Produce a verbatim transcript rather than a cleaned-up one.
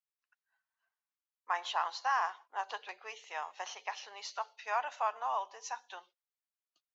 Mae'n siawns dda nad ydw i'n gweithio, felly gallwn ni stopio ar y ffordd nôl dydd Sadwrn.